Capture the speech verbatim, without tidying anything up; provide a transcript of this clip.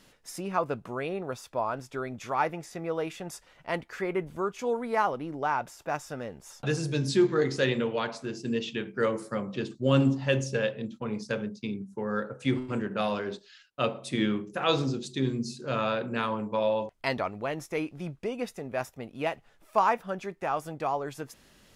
see how the brain responds during driving simulations, and created virtual reality lab specimens. This has been super exciting to watch this initiative grow from just one headset in twenty seventeen for a few hundred dollars up to thousands of students uh, now involved. And on Wednesday, the biggest investment yet, five hundred thousand dollars of